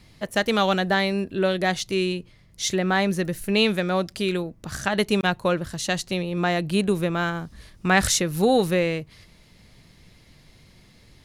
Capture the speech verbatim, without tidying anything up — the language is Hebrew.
יצאתי מהארון, עדיין לא הרגשתי שלמה עם זה בפנים, ומאוד כאילו פחדתי מהכל, וחששתי מה יגידו ומה מה יחשבו, ו...